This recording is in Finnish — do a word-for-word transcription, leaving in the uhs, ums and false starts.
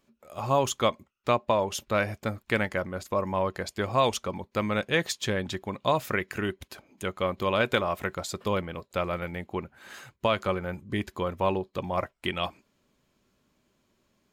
hauska tapaus, tai ei kenenkään mielestä varmaan oikeasti ole hauska, mutta tämmöinen exchange kuin AfriCrypt, joka on tuolla Etelä-Afrikassa toiminut tällainen niin kuin paikallinen bitcoin-valuuttamarkkina.